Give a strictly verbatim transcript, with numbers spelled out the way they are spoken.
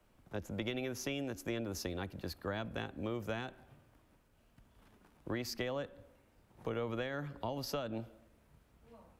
That's the beginning of the scene, that's the end of the scene. I can just grab that, move that, rescale it, put it over there. All of a sudden,